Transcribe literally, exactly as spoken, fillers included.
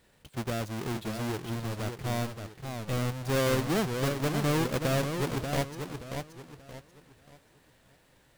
if you guys are A G Z at gmail dot com. And uh, yeah, let, let me know about what your thoughts, what your thoughts, what your thoughts.